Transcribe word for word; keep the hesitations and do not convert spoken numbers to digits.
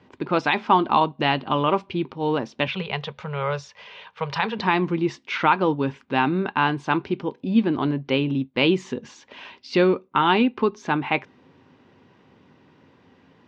because I found out that a lot of people, especially entrepreneurs, from time to time really struggle with them, and some people even on a daily basis. So I put some hacks